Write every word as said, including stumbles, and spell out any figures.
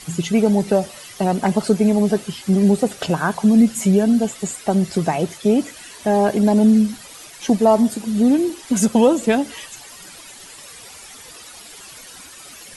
die Schwiegermutter, ähm, einfach so Dinge, wo man sagt, ich muss das klar kommunizieren, dass das dann zu weit geht, äh, in meinen Schubladen zu wühlen, sowas, ja.